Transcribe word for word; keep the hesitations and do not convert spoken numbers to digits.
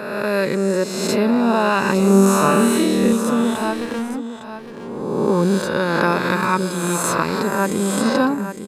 äh, im September einundzwanzig und äh, haben die zweite gerade in Kita.